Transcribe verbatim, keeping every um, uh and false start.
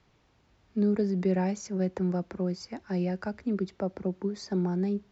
ну разбирайся в этом вопросе а я как нибудь попробую сама найти